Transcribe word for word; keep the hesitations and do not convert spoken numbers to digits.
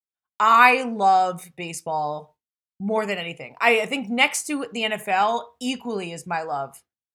I love baseball more than anything. I, I think next to the N F L, equally is my love